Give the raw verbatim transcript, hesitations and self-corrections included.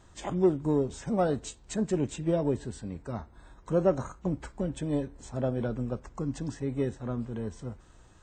전부 그 생활의 전체를 지배하고 있었으니까, 그러다가 가끔 특권층의 사람이라든가 특권층 세계의 사람들에서